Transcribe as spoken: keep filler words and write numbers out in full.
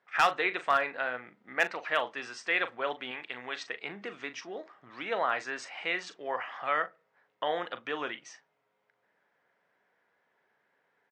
How they define um, mental health is a state of well-being in which the individual realizes his or her own abilities.